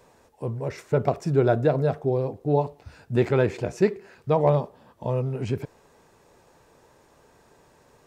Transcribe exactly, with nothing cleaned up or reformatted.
moi, je fais partie de la dernière cohorte des collèges classiques. Donc, on, on, j'ai fait